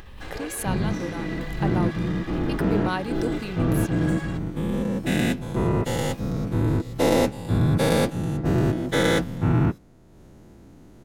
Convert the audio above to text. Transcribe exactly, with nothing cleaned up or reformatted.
ਆਖਰੀ ਸਾਲਾਂ ਦੌਰਾਨ, ਅਲਾਉਦੀਨ ਇੱਕ ਬਿਮਾਰੀ ਤੋਂ ਪੀੜਿਤ ਸੀ।